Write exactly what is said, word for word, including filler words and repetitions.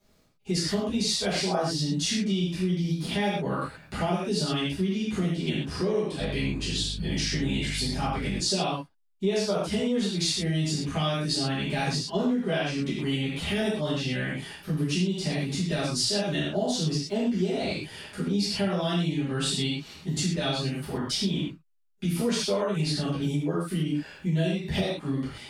His company specializes in two D, three D C A D work, product design, three D printing, and prototyping, which is an extremely interesting topic in itself. He has about ten years of experience in product design and got his undergraduate degree in mechanical engineering from Virginia Tech in two thousand seven, and also his M B A from East Carolina University in two thousand fourteen. Before starting his company, he worked for United Pet Group